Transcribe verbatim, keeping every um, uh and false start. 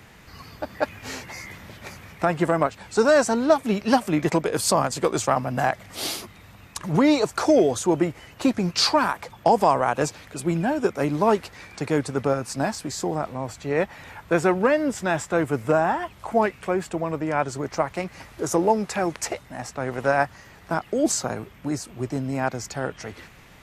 Thank you very much. So there's a lovely, lovely little bit of science. I've got this around my neck. We, of course, will be keeping track of our adders because we know that they like to go to the bird's nest. We saw that last year. There's a wren's nest over there, quite close to one of the adders we're tracking. There's a long-tailed tit nest over there. That also is within the adder's territory.